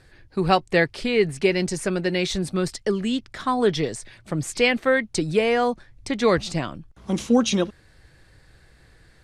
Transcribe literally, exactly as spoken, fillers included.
who helped their kids get into some of the nation's most elite colleges, from Stanford to Yale to Georgetown. Unfortunately,